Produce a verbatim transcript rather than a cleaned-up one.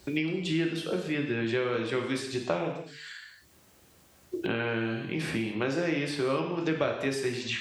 nenhum dia da sua vida. Já, já ouviu esse ditado? É, enfim, mas é isso. Eu amo debater essas